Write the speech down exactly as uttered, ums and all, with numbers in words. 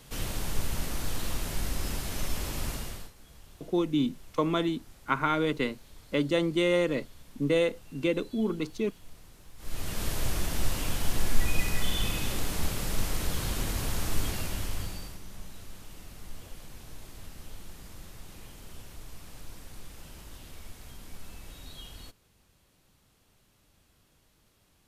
kuuɗi to mari a hawete e janjeere nde geɗe urde cer